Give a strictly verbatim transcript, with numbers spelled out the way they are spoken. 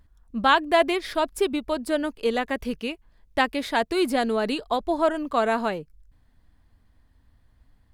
বাগদাদের সবচেয়ে বিপজ্জনক এলাকা থেকে তাকে সাতই জানুয়ারি অপহরণ করা হয়।